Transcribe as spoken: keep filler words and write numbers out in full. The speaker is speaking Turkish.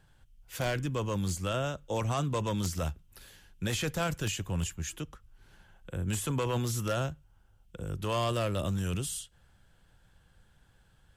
Ferdi babamızla, Orhan babamızla, Neşet Ertaş'ı konuşmuştuk. Ee, Müslüm babamızı da e, dualarla anıyoruz.